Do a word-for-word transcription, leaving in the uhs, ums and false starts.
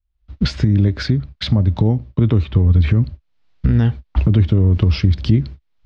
στη λέξη, σημαντικό, δεν το έχει το τέτοιο. Ναι. Δεν το έχει το, το Swift key.